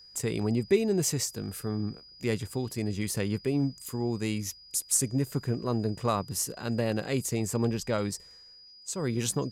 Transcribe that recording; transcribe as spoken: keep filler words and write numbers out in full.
When you've been in the system from the age of fourteen, as you say, you've been through all these significant London clubs, and then at eighteen, someone just goes, sorry, you're just not